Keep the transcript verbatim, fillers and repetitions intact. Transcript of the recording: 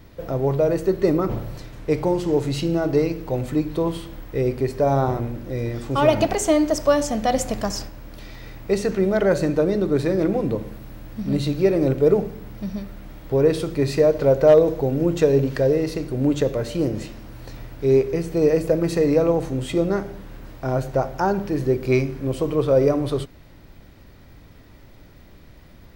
abordar este tema eh, con su oficina de conflictos eh, que está eh, funcionando. Ahora, ¿qué precedentes puede sentar este caso? Es el primer reasentamiento que se da en el mundo, uh-huh. ni siquiera en el Perú. Uh-huh. Por eso que se ha tratado con mucha delicadeza y con mucha paciencia. Eh, este, esta mesa de diálogo funciona hasta antes de que nosotros hayamos asumido